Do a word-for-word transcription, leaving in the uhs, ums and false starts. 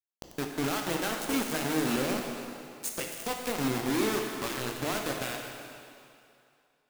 Ce que-là, mais dans ces années-là, c'était pas pour mourir, on a le droit de faire.